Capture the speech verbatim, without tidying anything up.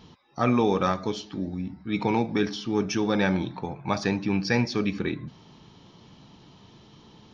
Allora costui riconobbe il suo giovane amico, ma sentì un senso di freddo.